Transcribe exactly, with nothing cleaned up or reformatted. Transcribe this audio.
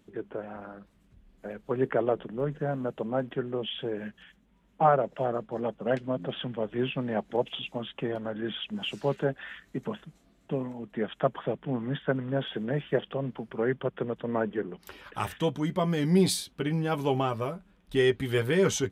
για τα ε, πολύ καλά του λόγια. Με τον Άγγελο σε πάρα πάρα πολλά πράγματα συμβαδίζουν οι απόψεις μας και οι αναλύσεις μας. Οπότε υποθέτω ότι αυτά που θα πούμε εμείς θα είναι μια συνέχεια αυτών που προείπατε με τον Άγγελο. Αυτό που είπαμε εμείς πριν μια εβδομάδα και επιβεβαίωσε